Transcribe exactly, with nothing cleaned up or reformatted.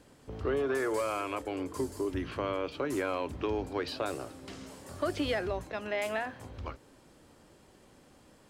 佢哋話那盆酷酷的花，所以又都會曬啦。好似日落咁靚啦。